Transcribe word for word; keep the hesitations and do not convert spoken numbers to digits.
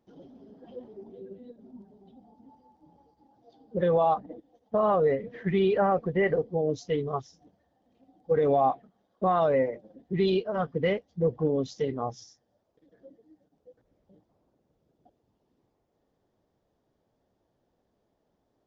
これはファーウェイフリーアークで録音しています。これはファーウェイフリーアークで録音しています。